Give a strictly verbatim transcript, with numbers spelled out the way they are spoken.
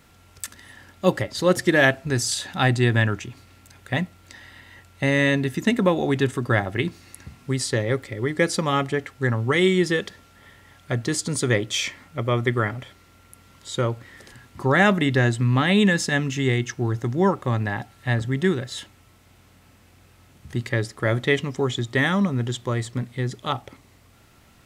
Okay, so let's get at this idea of energy, okay? And if you think about what we did for gravity, we say, okay, we've got some object, we're going to raise it a distance of h above the ground. So gravity does minus mgh worth of work on that as we do this, because the gravitational force is down and the displacement is up.